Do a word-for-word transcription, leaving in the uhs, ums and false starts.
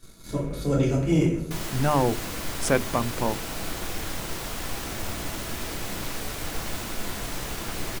สวัสดีครับพี่ No said Bumpo